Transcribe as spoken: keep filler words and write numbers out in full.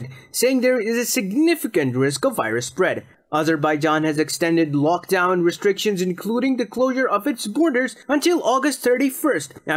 saying there is a significant risk of virus spread. Azerbaijan has extended lockdown restrictions, including the closure of its borders until August thirty-first.